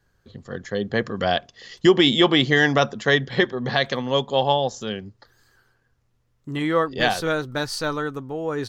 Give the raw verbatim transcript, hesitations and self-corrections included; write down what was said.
looking for a trade paperback. You'll be you'll be hearing about the trade paperback on Local Haul soon. New York yeah. bestseller, The Boys.